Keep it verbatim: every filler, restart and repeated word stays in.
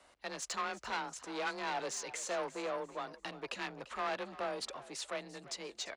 And as time passed, the young artist excelled the old one and became the pride and boast of his friend and teacher.